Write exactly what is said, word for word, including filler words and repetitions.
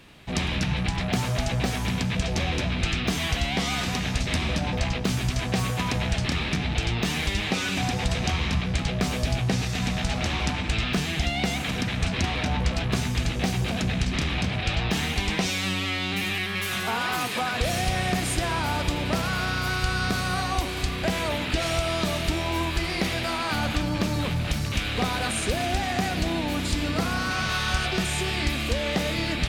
Ser mutilado e se ferir.